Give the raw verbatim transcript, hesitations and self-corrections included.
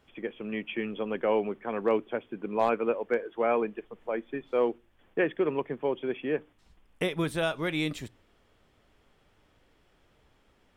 to get some new tunes on the go, and we've kind of road tested them live a little bit as well in different places. So yeah, it's good. I'm looking forward to this year. It was uh, really interesting.